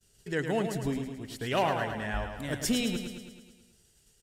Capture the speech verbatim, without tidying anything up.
they're going to be, which they are right now, a team with